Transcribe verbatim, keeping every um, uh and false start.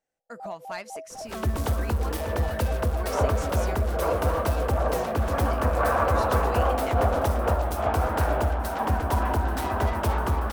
or call five six two, three one four, four six zero three. There's joy in everything.